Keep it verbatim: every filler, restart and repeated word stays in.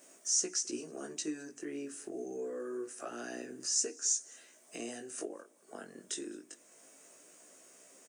sixty. one, two, three, four, five, six, and four. one, two, three.